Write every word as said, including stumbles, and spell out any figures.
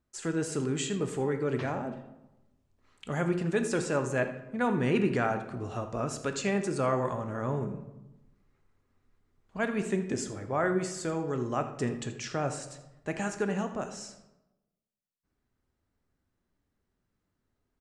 for the solution before we go to God? Or have we convinced ourselves that, you know, maybe God will help us, but chances are we're on our own? Why do we think this way? Why are we so reluctant to trust that God's going to help us?